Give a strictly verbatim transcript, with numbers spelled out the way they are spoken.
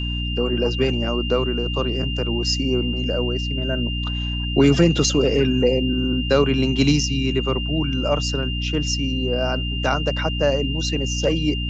الدوري الاسباني او الدوري الايطالي انتر وسي ميل او اي سي ميلان ويوفنتوس، ال- الدوري الانجليزي ليفربول ارسنال تشيلسي. انت عندك حتى الموسم السيء